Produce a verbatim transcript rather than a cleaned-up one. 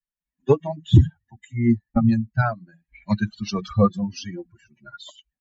Dotąd, póki pamiętamy o tych, którzy odchodzą, żyją pośród nas.